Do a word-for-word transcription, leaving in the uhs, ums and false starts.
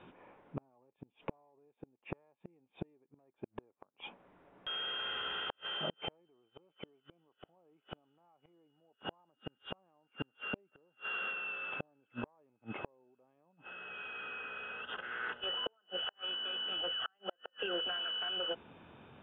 Now let's install this in the chassis and see if it makes a difference. Okay, the resistor has been replaced and I'm now hearing more promising sounds from the speaker. Turn this volume control down.